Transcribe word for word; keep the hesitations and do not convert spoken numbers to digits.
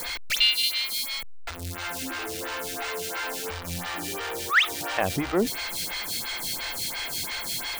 Happy birthday.